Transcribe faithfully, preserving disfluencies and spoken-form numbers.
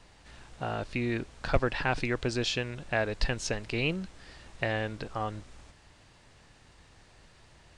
Uh, if you covered half of your position at a ten cent gain, and on